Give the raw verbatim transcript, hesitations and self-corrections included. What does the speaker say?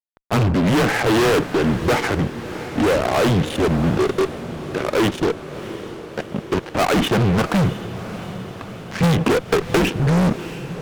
عنده يا حياة البحر يا عيش يا عيش عيش النقي فيك أجدو